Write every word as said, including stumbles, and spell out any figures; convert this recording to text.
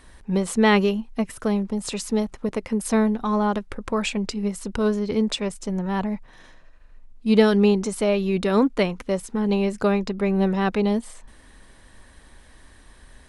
"Miss Maggie," exclaimed Mister Smith, with a concern all out of proportion to his supposed interest in the matter, "you don't mean to say you don't think this money is going to bring them happiness?"